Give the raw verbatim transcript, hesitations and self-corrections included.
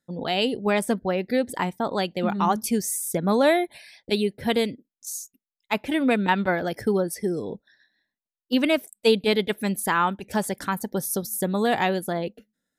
way. Whereas the boy groups, I felt like they were mm-hmm. all too similar that you couldn't, I couldn't remember like who was who. Even if they did a different sound, because the concept was so similar, I was like,